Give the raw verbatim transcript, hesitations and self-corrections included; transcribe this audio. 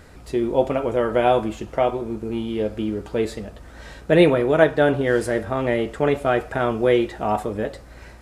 to open up with our valve, you should probably uh, be replacing it. But anyway, what I've done here is I've hung a twenty-five pound weight off of it,